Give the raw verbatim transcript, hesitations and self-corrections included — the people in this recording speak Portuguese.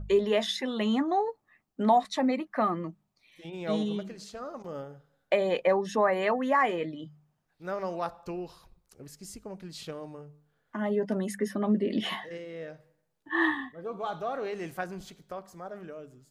ele é chileno-norte-americano. Sim, é o, e, como é que ele chama? É, é o Joel e a Ellie. Não, não, o ator. Eu esqueci como que ele chama. Ai, eu também esqueci o nome dele. É... Mas eu adoro ele, ele faz uns TikToks maravilhosos.